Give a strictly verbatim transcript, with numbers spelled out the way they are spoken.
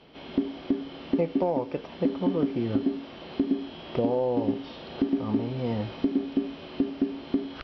Hey, Ball, get the heck over here. Balls. Come in.